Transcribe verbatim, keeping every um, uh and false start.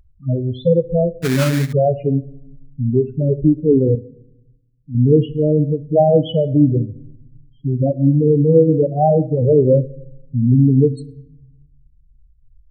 I was set apart to learn the Goshen, in which my people live. In this land of flowers shall be there, so that you may know that I, Jehovah, am in the midst